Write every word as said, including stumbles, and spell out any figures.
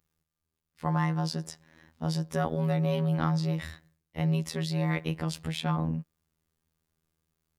Voor mij was het, was het de onderneming aan zich en niet zozeer ik als persoon.